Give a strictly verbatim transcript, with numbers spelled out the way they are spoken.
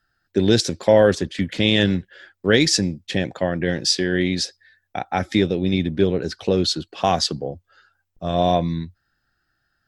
the list of cars that you can race in Champ Car Endurance Series, I, I feel that we need to build it as close as possible. Um,